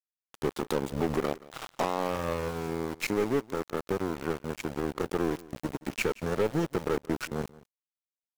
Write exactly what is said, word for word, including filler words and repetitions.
где-то там с бугра, а человека, который уже, значит, который печатная работа, братишна,